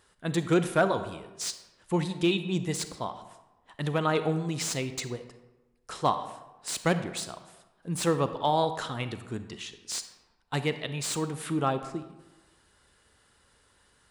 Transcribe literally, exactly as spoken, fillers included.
And a good fellow he is, for he gave me this cloth, and when I only say to it, 'Cloth, spread yourself, and serve up all kind of good dishes,' I get any sort of food I please.